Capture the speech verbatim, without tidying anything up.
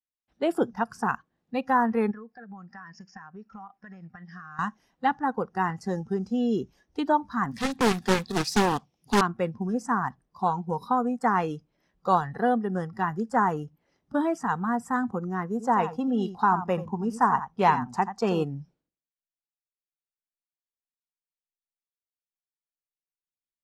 ได้ฝึกทักษะในการเรียนรู้กระบวนการศึกษาวิเคราะห์ประเด็นปัญหาและปรากฏการณ์เชิงพื้นที่ที่ต้องผ่านขั้นตอนการตรวจสอบความเป็นภูมิศาสตร์ของหัวข้อวิจัยก่อนเริ่มดำเนินการวิจัยเพื่อให้สามารถสร้างผลงานวิจัยที่มีความเป็นภูมิศาสตร์อย่างชัดเจน